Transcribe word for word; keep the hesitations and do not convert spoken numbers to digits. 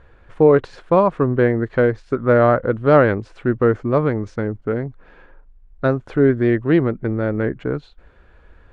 For it is far from being the case that they are at variance through both loving the same thing and through the agreement in their natures.